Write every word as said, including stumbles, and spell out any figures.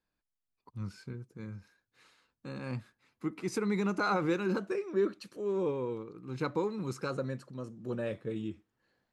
Com certeza. É, porque se eu não me engano, eu tava vendo, já tem meio que tipo, no Japão, os casamentos com umas bonecas aí.